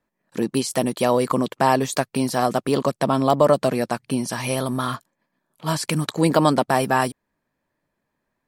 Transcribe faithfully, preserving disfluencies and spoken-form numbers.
rypistänyt ja oikonut päällystakkinsa alta pilkottavan laboratoriotakkinsa helmaa, laskenut kuinka monta päivää